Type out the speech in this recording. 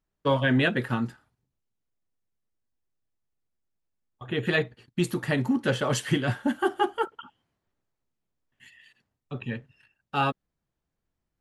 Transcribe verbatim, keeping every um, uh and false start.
Genre mehr bekannt. Okay, vielleicht bist du kein guter Schauspieler. Okay.